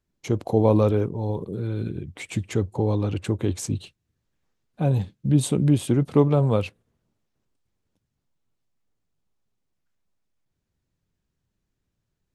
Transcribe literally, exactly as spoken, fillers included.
Çöp kovaları, o e, küçük çöp kovaları çok eksik. Yani bir, sü- bir sürü problem var.